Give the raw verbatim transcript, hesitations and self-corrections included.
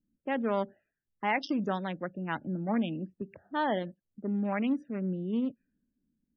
schedule, I actually don't like working out in the mornings because the mornings for me